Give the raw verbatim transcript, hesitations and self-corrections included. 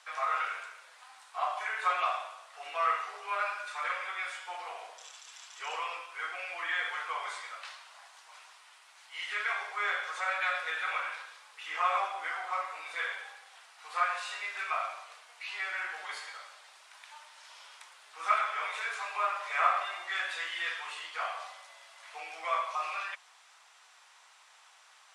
다르는 앞뒤를 잘라 본말을 후두하는 전형적인 수법으로 여론 왜곡몰이에 몰두하고 있습니다. 이재명 후보의 부산에 대한 애정을 비하로 왜곡한 공세에 부산 시민들만 피해를 보고 있습니다. 부산은 명실을 상부한 대한민국의 제이의 도시이자 동북아 관문